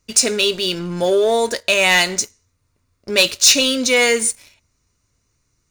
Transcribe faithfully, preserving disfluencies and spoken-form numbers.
to maybe mold and make changes